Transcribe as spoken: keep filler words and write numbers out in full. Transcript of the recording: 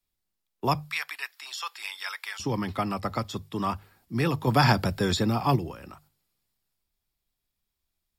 Lappia pidettiin sotien jälkeen Suomen kannalta katsottuna melko vähäpätöisenä alueena.